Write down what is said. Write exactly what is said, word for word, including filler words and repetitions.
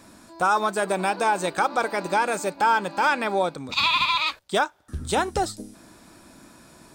Tā nedāze kabar, kad garas ir tā ne tā nevotumus. Ja? Džentas?